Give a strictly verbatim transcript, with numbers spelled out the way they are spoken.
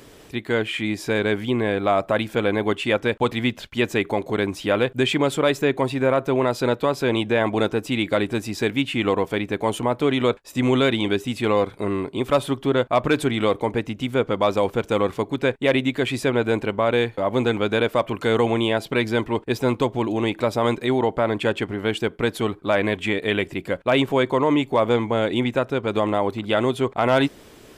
și se revine la tarifele negociate potrivit pieței concurențiale. Deși măsura este considerată una sănătoasă în ideea îmbunătățirii calității serviciilor oferite consumatorilor, stimulării investițiilor în infrastructură, a prețurilor competitive pe baza ofertelor făcute, ea ridică și semne de întrebare, având în vedere faptul că România, spre exemplu, este în topul unui clasament european în ceea ce privește prețul la energie electrică. La Info Economic avem invitată pe doamna Otilia Nuțu, analist